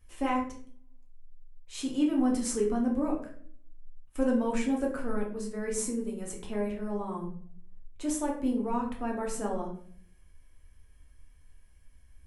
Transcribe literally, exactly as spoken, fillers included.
fact, she even went to sleep on the brook, for the motion of the current was very soothing as it carried her along, just like being rocked by Marcella.